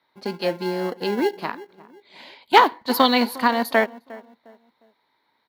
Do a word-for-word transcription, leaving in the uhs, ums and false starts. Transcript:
to give you a recap. Yeah, just want to kind of start